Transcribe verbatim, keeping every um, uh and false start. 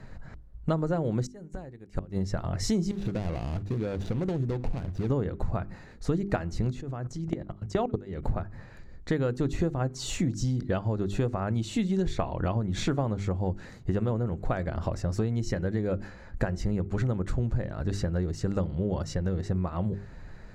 那么在我们现在这个条件下啊，信息时代了啊，这个什么东西都快，节奏也快，所以感情缺乏积淀啊，交流的也快，这个就缺乏蓄积，然后就缺乏你蓄积的少，然后你释放的时候也就没有那种快感，好像，所以你显得这个感情也不是那么充沛啊，就显得有些冷漠，显得有些麻木。